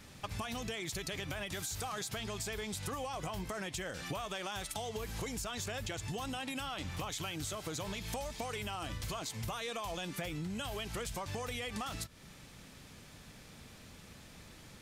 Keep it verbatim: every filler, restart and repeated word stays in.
Final days to take advantage of star-spangled savings throughout home furniture. While they last, all wood queen-size bed just one ninety-nine. Plush Lane sofas only four forty-nine. Plus, buy it all and pay no interest for forty-eight months.